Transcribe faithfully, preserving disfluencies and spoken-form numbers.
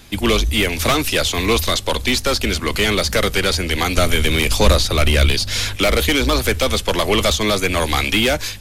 Y en Francia son los transportistas quienes bloquean las carreteras en demanda de, de mejoras salariales. Las regiones más afectadas por la huelga son las de Normandía,